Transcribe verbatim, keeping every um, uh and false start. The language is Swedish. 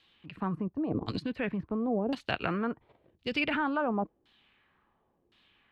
Det fanns inte med i manus. Nu tror jag det finns på några ställen. Men jag tycker det handlar om att